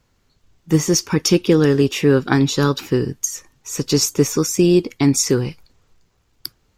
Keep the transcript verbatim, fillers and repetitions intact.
This is particularly true of unshelled foods, such as thistle seed and suet.